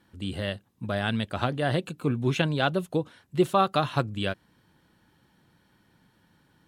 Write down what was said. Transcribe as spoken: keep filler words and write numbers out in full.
दी है। बयान में कहा गया है कि कुलभूषण यादव को दिफा का हक दिया